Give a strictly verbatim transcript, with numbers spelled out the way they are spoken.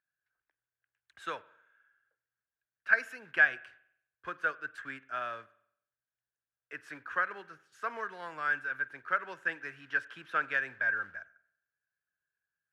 So, Tyson Geik puts out the tweet of, it's incredible, to, somewhere along the lines of, it's incredible to think that he just keeps on getting better and better.